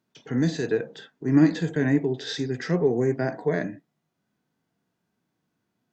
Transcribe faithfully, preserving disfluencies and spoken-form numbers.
permitted it, we might have been able to see the trouble way back when.